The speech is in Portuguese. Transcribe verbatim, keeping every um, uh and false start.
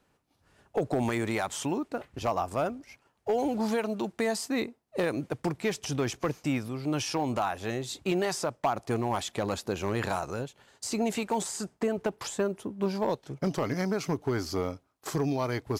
ou com maioria absoluta, já lá vamos, ou um governo do P S D. Porque estes dois partidos, nas sondagens, e nessa parte eu não acho que elas estejam erradas, significam setenta por cento dos votos. António, é a mesma coisa formular a equação